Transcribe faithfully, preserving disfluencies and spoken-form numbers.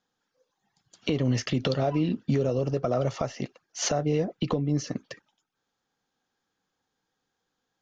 Era un escritor hábil y orador de palabra fácil, sabia y convincente.